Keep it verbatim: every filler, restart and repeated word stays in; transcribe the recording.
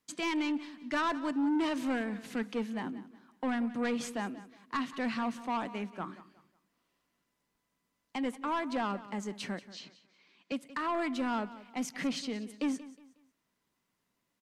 understanding God would never forgive them or embrace them after how far they've gone. And it's our job as a church, it's our job as Christians, is